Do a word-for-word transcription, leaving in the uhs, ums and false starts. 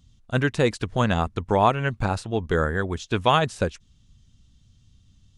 undertakes to point out the broad and impassable barrier which divides such